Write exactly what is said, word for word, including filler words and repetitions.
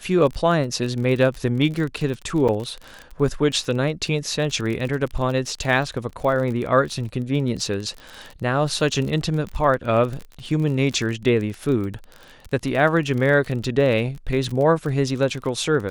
Few appliances made up the meager kit of tools with which the nineteenth century entered upon its task of acquiring the arts and conveniences, now such an intimate part of human nature's daily food, that the average American today pays more for his electrical service